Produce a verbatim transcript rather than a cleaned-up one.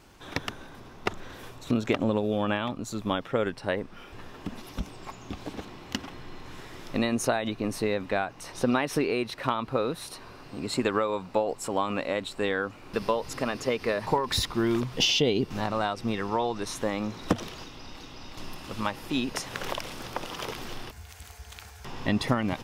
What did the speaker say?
This one's getting a little worn out. This is my prototype. And inside you can see I've got some nicely aged compost. You can see the row of bolts along the edge there. The bolts kind of take a corkscrew shape, and that allows me to roll this thing with my feet and turn that